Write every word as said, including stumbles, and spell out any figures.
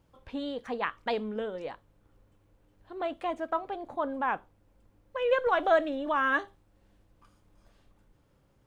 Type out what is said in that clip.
พี่ขยะเต็มเลยอะทำไมแกจะต้องเป็นคนแบบไม่เรียบร้อยเบอร์นี้วะ